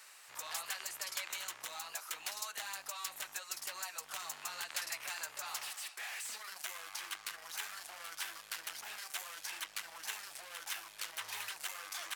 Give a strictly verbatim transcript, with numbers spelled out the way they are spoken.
Данность на не мелком, нахуй мудаков, отдалу тела мелком, молодой на канатом.